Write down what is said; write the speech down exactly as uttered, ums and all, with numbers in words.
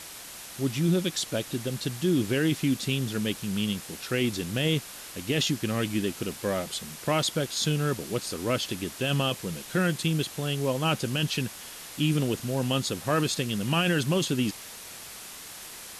would you have expected them to do? Very few teams are making meaningful trades in May. I guess you can argue they could have brought up some prospects sooner, but what's the rush to get them up when the current team is playing well? Not to mention, even with more months of harvesting in the minors, most of these